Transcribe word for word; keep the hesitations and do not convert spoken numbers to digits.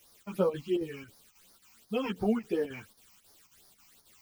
fabriqué. Euh, non, les pots étaient.